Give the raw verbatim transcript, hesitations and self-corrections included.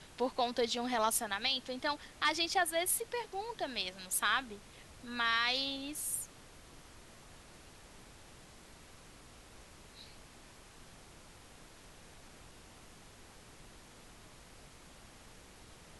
por conta de um relacionamento. Então, a gente às vezes se pergunta mesmo, sabe? Mas